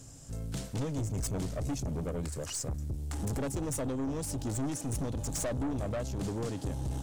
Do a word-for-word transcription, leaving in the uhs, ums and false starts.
Многие из них смогут отлично облагородить ваш сад. Декоративно-садовые мостики изумительно смотрятся в саду, на даче, в дворике.